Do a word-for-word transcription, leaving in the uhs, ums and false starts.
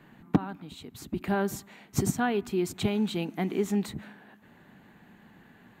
partnerships, because society is changing and isn't